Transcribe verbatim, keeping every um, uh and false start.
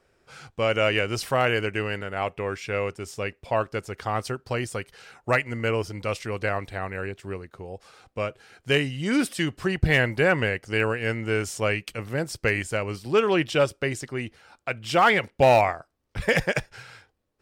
But uh, yeah, this Friday they're doing an outdoor show at this like park that's a concert place, like right in the middle of this industrial downtown area. It's really cool. But they used to, pre-pandemic, they were in this like event space that was literally just basically a giant bar.